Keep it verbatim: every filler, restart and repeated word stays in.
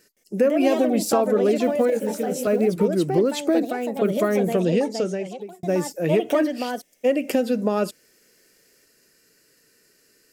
Then we have the resolver laser pointer that's going to slightly improve your bullet spread when firing from the hip. So nice, nice uh, hit point. And it comes with mods.